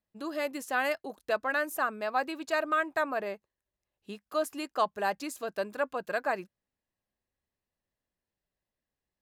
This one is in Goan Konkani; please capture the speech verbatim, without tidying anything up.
दुहें दिसाळें उक्तेपणान साम्यवादी विचार मांडटा मरे. ही कसली कपलाची स्वतंत्र पत्रकारिता?